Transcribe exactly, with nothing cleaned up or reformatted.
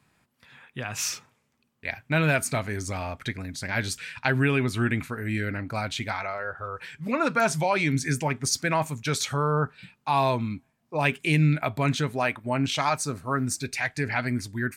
Yes. Yeah, none of that stuff is uh, particularly interesting. I just, I really was rooting for Uyu, and I'm glad she got her. her. One of the best volumes is like the spinoff of just her, um, like in a bunch of like one shots of her and this detective having this weird